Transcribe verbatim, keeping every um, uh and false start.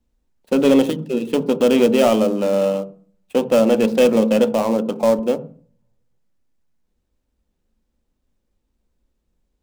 تصدق انا شفت شفت الطريقه دي على ال شفت نادية السيد لو تعرفها عملت الحوار ده.